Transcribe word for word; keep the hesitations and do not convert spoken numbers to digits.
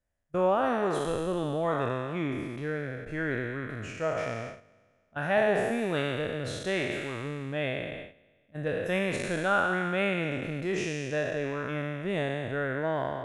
Though I was but little more than a youth during the period of Reconstruction, I had a feeling that mistakes were being made, and that things could not remain in the condition that they were in then very long.